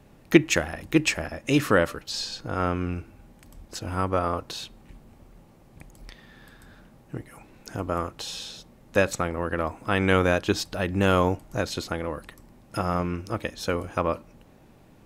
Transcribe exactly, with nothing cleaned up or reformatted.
Good try, good try. A for efforts. Um, so how about... Here we go. How about... That's not going to work at all. I know that. Just, I know that's just not going to work. Um, okay, so how about...